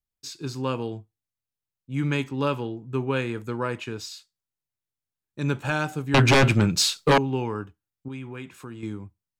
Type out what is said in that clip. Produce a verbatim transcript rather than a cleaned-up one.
is level. You make level the way of the righteous. In the path of your judgments, O Lord, we wait for you.